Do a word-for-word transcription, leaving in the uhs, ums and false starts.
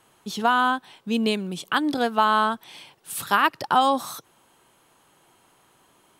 ich wahr? Wie nehmen mich andere wahr? Fragt auch